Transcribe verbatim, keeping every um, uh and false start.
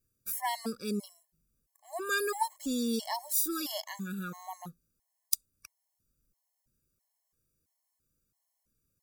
Fra no anim. Nwoma no mu pii ahosuo yɛ ahahammono.